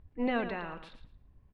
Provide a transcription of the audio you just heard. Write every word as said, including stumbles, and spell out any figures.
No doubt.